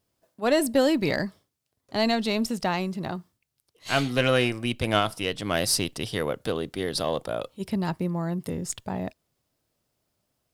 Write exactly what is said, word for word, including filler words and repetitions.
What is Billy Beer? And I know James is dying to know. I'm literally leaping off the edge of my seat to hear what Billy Beer is all about. He could not be more enthused by it.